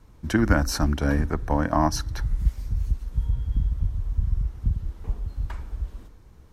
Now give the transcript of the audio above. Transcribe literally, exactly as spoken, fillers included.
Do that someday, the boy asked.